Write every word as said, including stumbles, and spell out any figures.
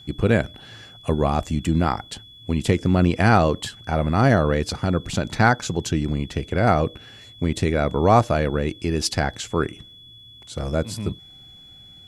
you put in. A Roth, you do not. When you take the money out, out of an I R A, it's one hundred percent taxable to you when you take it out. When you take it out of a Roth I R A, it is tax-free. So that's mm-hmm. the